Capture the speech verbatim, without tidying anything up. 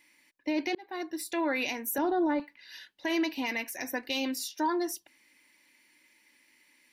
They identified the story and Zelda-like play mechanics as the game's strongest